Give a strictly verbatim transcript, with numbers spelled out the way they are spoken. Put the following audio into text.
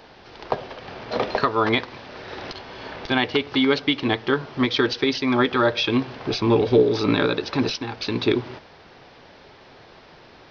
covering it. Then I take the U S B connector, make sure it's facing the right direction. There's some little holes in there that it kind of snaps into.